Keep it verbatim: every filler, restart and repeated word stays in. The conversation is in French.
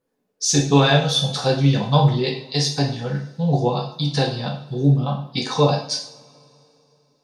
Ses poèmes sont traduits en anglais, espagnol, hongrois, italien, roumain et croate.